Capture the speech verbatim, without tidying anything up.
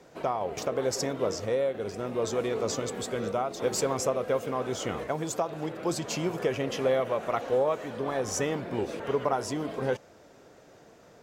Tal, estabelecendo as regras, dando as orientações para os candidatos, deve ser lançado até o final deste ano. É um resultado muito positivo que a gente leva para a COP, de um exemplo para o Brasil e para o resto.